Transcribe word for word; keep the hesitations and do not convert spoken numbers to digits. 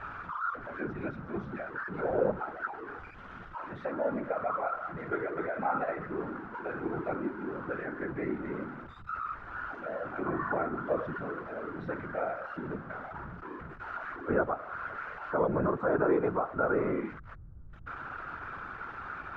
Kemudian sila seterusnya. Saya mau minta Bapak, ini bagaimana itu kedudukan itu dari M P P ini kemampuan possible bisa kita hidupkan. Iya Pak, kalau menurut saya dari ini Pak, dari